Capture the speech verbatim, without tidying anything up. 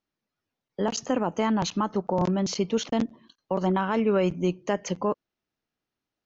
Laster batean asmatuko omen zituzten ordenagailuei diktatzeko.